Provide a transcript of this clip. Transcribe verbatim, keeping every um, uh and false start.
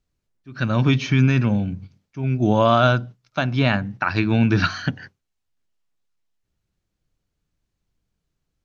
就可能会去那种中国饭店打黑工，对吧？